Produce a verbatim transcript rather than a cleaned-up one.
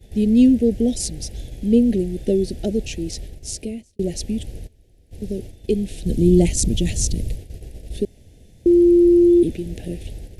the innumerable blossoms mingling with those of other trees scarcely less beautiful, although infinitely less majestic, Arabian perfume.